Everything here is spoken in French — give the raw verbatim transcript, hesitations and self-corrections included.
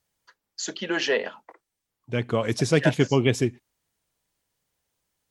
ce qui le gère. D'accord. Et c'est ça qui te fait progresser.